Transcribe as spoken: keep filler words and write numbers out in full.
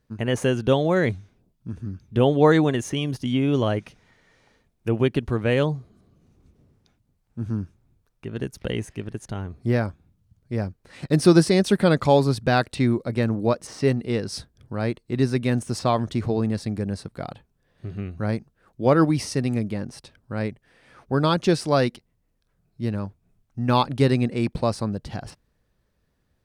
Mm-hmm. And it says, don't worry. Mm-hmm. Don't worry when it seems to you like the wicked prevail. Mm-hmm. Give it its space. Give it its time. Yeah. Yeah. And so this answer kind of calls us back to, again, what sin is, right? It is against the sovereignty, holiness, and goodness of God, mm-hmm. right? What are we sinning against, right? We're not just like, you know, not getting an A plus on the test.